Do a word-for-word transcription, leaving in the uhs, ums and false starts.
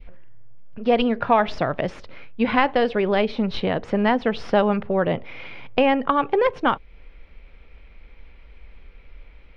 getting your car serviced. You had those relationships, and those are so important. And um, and that's not